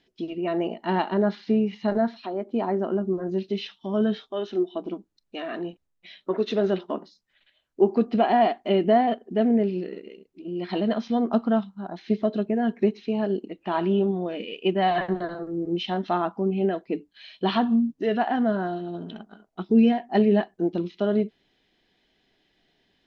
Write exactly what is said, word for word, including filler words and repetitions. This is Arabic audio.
كتير يعني. آه، انا في سنه في حياتي عايزه اقول لك ما نزلتش خالص خالص المحاضرات يعني، ما كنتش بنزل خالص. وكنت بقى آه، ده ده من ال- اللي خلاني اصلا اكره في فتره كده كرهت فيها التعليم، وايه ده انا مش هينفع اكون هنا وكده. لحد بقى ما اخويا قال لي لا انت المفترض